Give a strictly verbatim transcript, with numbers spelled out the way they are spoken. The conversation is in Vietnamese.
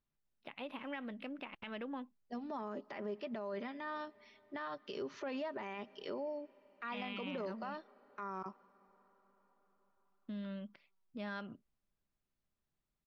Trải thảm ra mình cắm trại mà đúng không? Đúng rồi, tại vì cái đồi đó nó nó kiểu free á bà, kiểu ai lên cũng À, được ok. á. Ờ, Ừ. Giờ